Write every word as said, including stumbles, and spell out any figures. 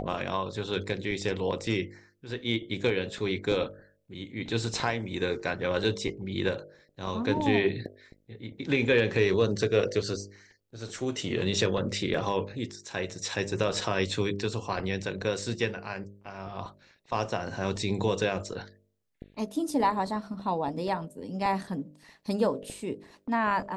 啊，然后就是根据一些逻辑，就是一一个人出一个谜语，就是猜谜的感觉吧，就解谜的，然后根据一另一个人可以问这个就是就是出题的一些问题，然后一直猜一直猜，直到猜出就是还原整个事件的安啊发展还有经过这样子。哎，听起来好像很好玩的样子，应该很很有趣。那